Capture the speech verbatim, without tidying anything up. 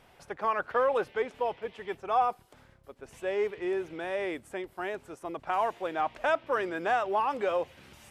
To Connor Curlis, baseball pitcher gets it off, but the save is made. Saint Francis on the power play now, peppering the net. Longo